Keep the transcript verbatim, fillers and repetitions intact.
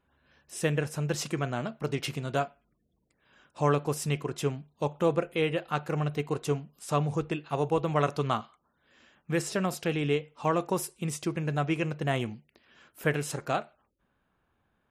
Centre സന്ദർശിക്കുമെന്നാണ് പ്രതീക്ഷിക്കുന്നത്. ഹോളോകോസ്റ്റിനെക്കുറിച്ചും October ഏഴ് ആക്രമണത്തെക്കുറിച്ചും സമൂഹത്തിൽ അവബോധം വളർത്തുന്ന വെസ്റ്റേൺ ഓസ്ട്രേലിയയിലെ ഹോളോകോസ്റ്റ് ഇൻസ്റ്റിറ്റ്യൂട്ടിന്റെ നവീകരണത്തിനായും ഫെഡറൽ സർക്കാർ